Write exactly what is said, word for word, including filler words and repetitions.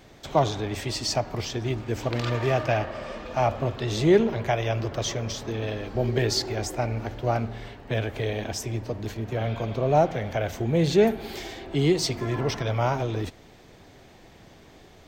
Les coses d'edifici s'ha procedit de forma immediata a protegir, encara hi ha dotacions de bombers que ja estan actuant perquè estigui tot definitivament controlat, encara fumeja, i sí que dir-vos que demà l'edifici